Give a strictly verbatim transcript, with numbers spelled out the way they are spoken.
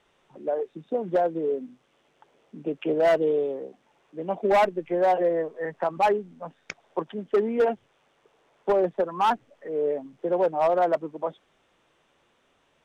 la decisión ya de, de quedar, eh, de no jugar, de quedar eh, en stand-by no, por quince días, puede ser más, eh, pero bueno, ahora la preocupación